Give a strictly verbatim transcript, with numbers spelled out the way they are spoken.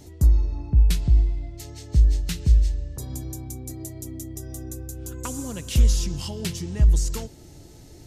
I wanna kiss you, hold you, never scope.